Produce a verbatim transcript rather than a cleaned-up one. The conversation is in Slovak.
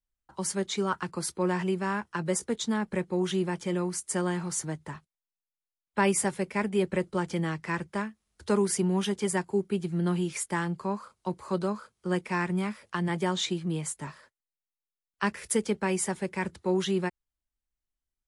osvedčila ako spoľahlivá a bezpečná pre používateľov z celého sveta. PaisaFeCard je predplatená karta, ktorú si môžete zakúpiť v mnohých stánkoch, obchodoch, lekárniach a na ďalších miestach. Ak chcete PaisaFeCard používať